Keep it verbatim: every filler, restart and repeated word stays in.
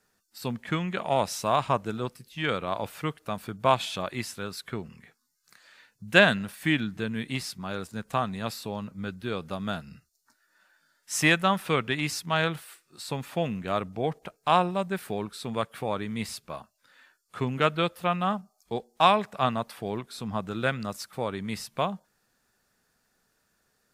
som kung Asa hade låtit göra av fruktan för Basha, Israels kung. Den fyllde nu Ismaels, Netanias son, med döda män. Sedan förde Ismael som fångar bort alla de folk som var kvar i Mispa, kungadöttrarna och allt annat folk som hade lämnats kvar i Mispa,